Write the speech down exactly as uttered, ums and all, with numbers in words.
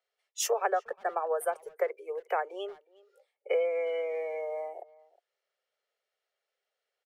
شو علاقتنا مع وزارة التربية والتعليم؟